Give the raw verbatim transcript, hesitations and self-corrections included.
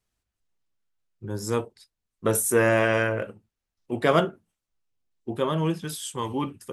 بالظبط. بس آه، وكمان وكمان ويل سميث مش موجود.